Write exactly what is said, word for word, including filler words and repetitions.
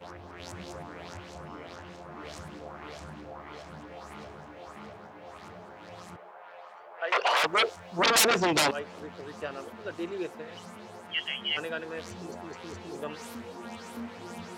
भाई वो मैं सुनता हूँ भाई, कभी कभी क्या नाम है, मतलब डेली बेस पे गाने गाने में एकदम